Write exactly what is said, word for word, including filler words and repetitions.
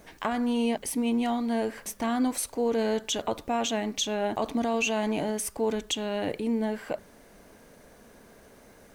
ani zmienionych stanów skóry, czy odparzeń, czy odmrożeń skóry, czy innych